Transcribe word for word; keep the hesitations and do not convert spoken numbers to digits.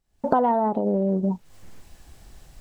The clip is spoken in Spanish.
paladar de ella.